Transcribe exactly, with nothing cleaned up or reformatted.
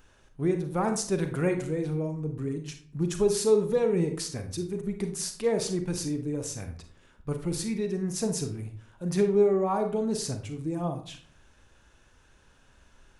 We advanced at a great rate along the bridge, which was so very extensive that we could scarcely perceive the ascent, but proceeded insensibly until we arrived on the centre of the arch.